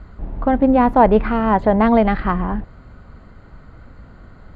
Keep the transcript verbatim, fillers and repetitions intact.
คุณอภิญญาสวัสดีค่ะเชิญนั่งเลยนะคะ